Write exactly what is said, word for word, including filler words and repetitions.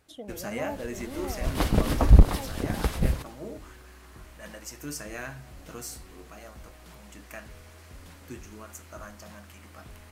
hidup saya. Dari situ saya mencoba saya akhirnya ketemu, dan dari situ saya terus berupaya untuk mewujudkan tujuan serta rancangan kehidupan.